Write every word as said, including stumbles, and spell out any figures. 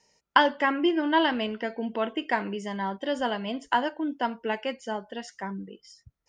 El canvi d'un element que comporti canvis en altres elements ha de contemplar aquests altres canvis.